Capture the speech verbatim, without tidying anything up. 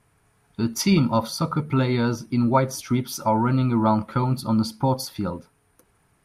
A team of soccer players in white strips are running around cones on a sports field.